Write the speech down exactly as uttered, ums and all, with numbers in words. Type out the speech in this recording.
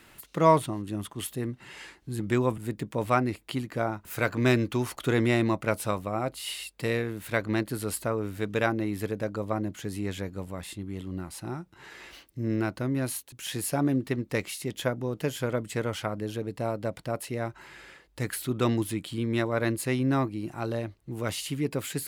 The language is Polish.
prozą. W związku z tym było wytypowanych kilka fragmentów, które miałem opracować. Te fragmenty zostały wybrane i zredagowane przez Jerzego właśnie Bielunasa. Natomiast przy samym tym tekście trzeba było też robić roszady, żeby ta adaptacja tekstu do muzyki miała ręce i nogi, ale właściwie to wszystko